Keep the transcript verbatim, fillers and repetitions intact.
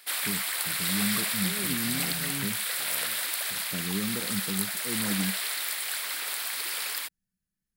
Sí, está lloviendo impresionante. Está lloviendo, entonces en el